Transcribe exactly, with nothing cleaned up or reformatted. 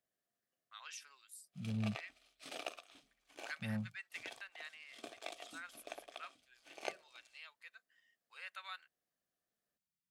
معهوش فلوس. جميل. اوكي. وكان بيحب اه بنت جدا، يعني بنت بتشتغل في في كلاب، بنت مغنيه وكده، وهي طبعا